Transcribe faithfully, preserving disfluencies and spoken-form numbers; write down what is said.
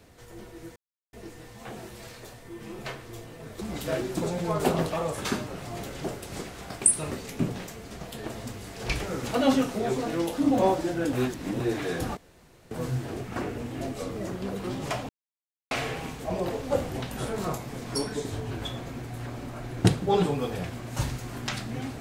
화장실 큰 거. 네네네. 어느 정도네요?